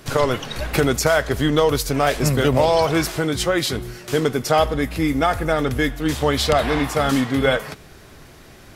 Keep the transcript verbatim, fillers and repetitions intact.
Cullen can attack. If you notice tonight, it's been all his penetration. Him at the top of the key, knocking down the big three-point shot. And anytime you do that,